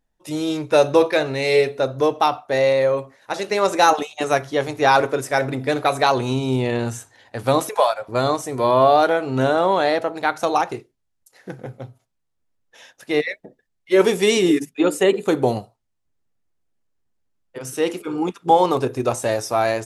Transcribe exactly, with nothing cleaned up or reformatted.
tinta, dou caneta, dou papel. A gente tem umas galinhas aqui, a gente abre para eles ficarem brincando com as galinhas. É, vão-se embora, vão-se embora. Não é para brincar com o celular aqui. Porque eu vivi isso, e eu sei que foi bom. Eu sei que foi muito bom não ter tido acesso a